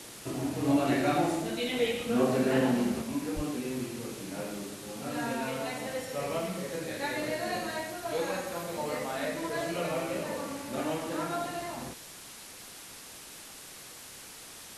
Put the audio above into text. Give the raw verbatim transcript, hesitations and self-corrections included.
No manejamos. No tiene vehículo. No tenemos, nunca hemos tenido vehículo asignado. La carrera de maestro. Yo tengo que mover maestro. No, no tenemos.